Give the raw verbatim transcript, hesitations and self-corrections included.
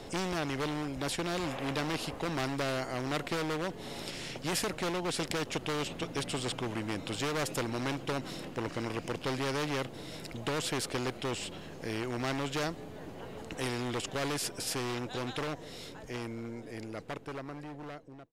I N A a nivel nacional, I N A México, manda a un arqueólogo, y ese arqueólogo es el que ha hecho todos estos descubrimientos. Lleva hasta el momento, por lo que nos reportó el día de ayer, doce esqueletos eh, humanos ya, en los cuales se encontró en, en la parte de la mandíbula una